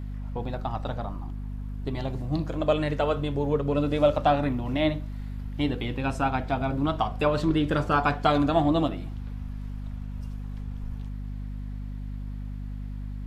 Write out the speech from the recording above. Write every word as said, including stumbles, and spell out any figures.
ඕක ඉලක්ක හතර කරන්න. ඉතින් මේලගේ මුහුම් කරන බලන හැටි තවත් මේ බොරුවට බොළඳ දේවල් කතා කරන්න ඕනේ නෑනේ. නේද? මේක එක සාකච්ඡා කරලා දුන්නා අත්‍යවශ්‍යම දේ විතර සාකච්ඡා කරන තමයි හොඳම දේ.